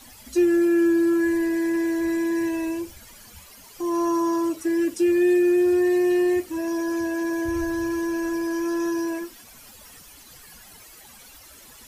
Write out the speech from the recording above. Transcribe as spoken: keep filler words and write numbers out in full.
do it, all to do it there.